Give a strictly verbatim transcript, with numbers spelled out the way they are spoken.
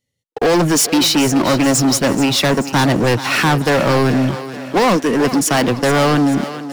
all of the species and organisms that we share the planet with have their own world. They live inside of their own